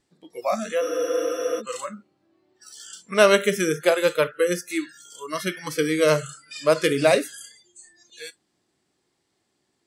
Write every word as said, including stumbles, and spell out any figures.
un poco baja ya, pero bueno. Una vez que se descarga Kaspersky, o no sé cómo se diga, Battery Life,